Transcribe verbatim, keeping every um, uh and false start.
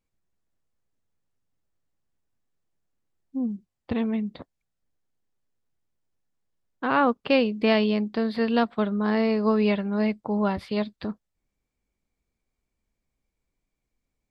Mm, tremendo. Ah, ok, de ahí entonces la forma de gobierno de Cuba, ¿cierto?